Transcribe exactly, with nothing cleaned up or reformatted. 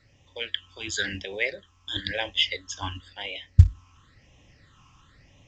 called Poison the Well and Lampshades on Fire.